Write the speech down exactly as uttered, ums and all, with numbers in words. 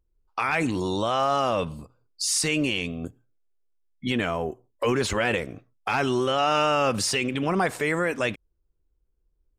I love singing, you know, Otis Redding. I love singing. One of my favorite, like,